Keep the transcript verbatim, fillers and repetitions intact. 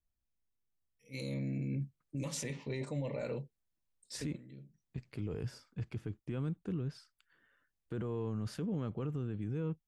Em, no sé, fue como raro, Sí, según yo. es que lo es, es que efectivamente lo es. Pero no sé, pues me acuerdo de videos.